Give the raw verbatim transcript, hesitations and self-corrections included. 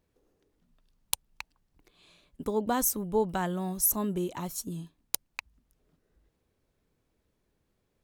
Drogba su beau ballon sans be a fiyen.